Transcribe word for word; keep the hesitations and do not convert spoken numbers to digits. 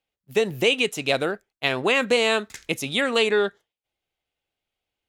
Then they get together, and wham bam, it's a year later.